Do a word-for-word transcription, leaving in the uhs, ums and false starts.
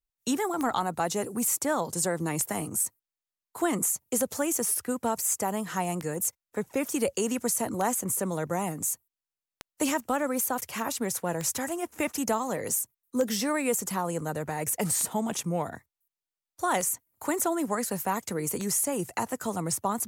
Even when we're on a budget, we still deserve nice things. Quince is a place to scoop up stunning high-end goods for fifty to eighty percent less than similar brands. They have buttery soft cashmere sweaters starting at fifty dollars, luxurious Italian leather bags, and so much more. Plus, Quince only works with factories that use safe, ethical, and responsible